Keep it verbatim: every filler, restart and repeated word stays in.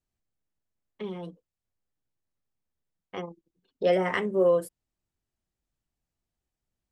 À, à, vậy là anh vừa